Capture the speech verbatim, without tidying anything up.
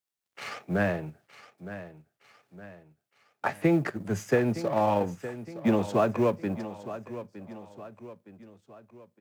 Man, man, man. I think the sense of, you know, so I grew up in, you know, so I grew up in, you know, so I grew up in, you know, so I grew up in.